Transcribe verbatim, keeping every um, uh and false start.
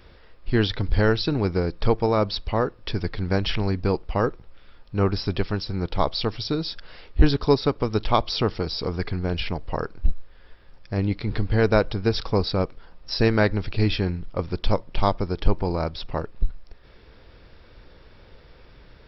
Here's a comparison with a Topolabs part to the conventionally built part. Notice the difference in the top surfaces. Here's a close-up of the top surface of the conventional part. And you can compare that to this close-up, same magnification of the top, top of the Topolabs part.